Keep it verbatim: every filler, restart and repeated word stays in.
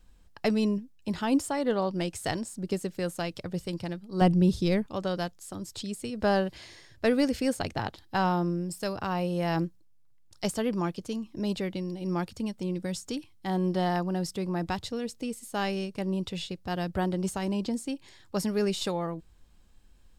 I mean, in hindsight, it all makes sense because it feels like everything kind of led me here, although that sounds cheesy, but but it really feels like that. Um, so I um, I studied marketing, majored in, in marketing at the university. And uh, when I was doing my bachelor's thesis, I got an internship at a brand and design agency. Wasn't really sure